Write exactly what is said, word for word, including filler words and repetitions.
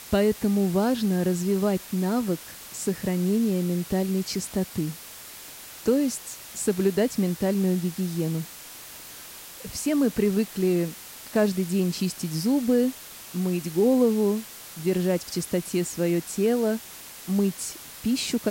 Поэтому важно развивать навык сохранения ментальной чистоты, то есть соблюдать ментальную гигиену. Все мы привыкли каждый день чистить зубы, мыть голову, держать в чистоте свое тело, мыть пищу,